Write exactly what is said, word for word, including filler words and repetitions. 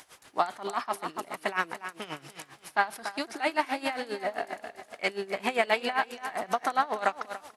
واطلعها في في العمل. ففي خيوط ليلى هي ال هي ليلى بطله ورقص.